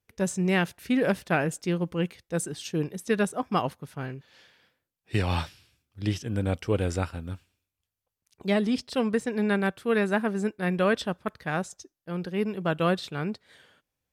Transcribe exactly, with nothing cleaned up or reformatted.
das nervt viel öfter als die Rubrik Das ist schön. Ist dir das auch mal aufgefallen? Ja, liegt in der Natur der Sache, ne? Ja, liegt schon ein bisschen in der Natur der Sache. Wir sind ein deutscher Podcast und reden über Deutschland.